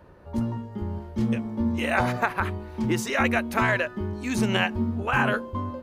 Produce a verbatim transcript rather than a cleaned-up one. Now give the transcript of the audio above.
Yeah, you see, I got tired of using that ladder